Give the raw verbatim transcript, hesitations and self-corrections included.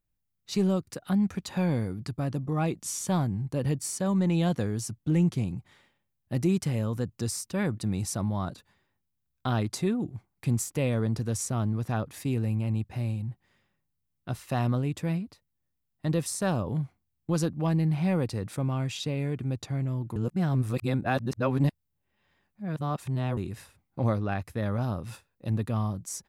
She looked unperturbed by the bright sun that had so many others blinking, a detail that disturbed me somewhat. I, too, can stare into the sun without feeling any pain. A family trait? And if so, was it one inherited from our shared maternal or lack thereof in the gods?